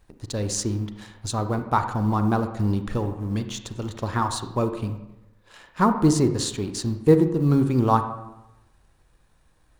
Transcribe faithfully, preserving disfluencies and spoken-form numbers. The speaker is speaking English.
the day seemed, as I went back on my melancholy pilgrimage to the little house at Woking. How busy the streets and vivid the moving light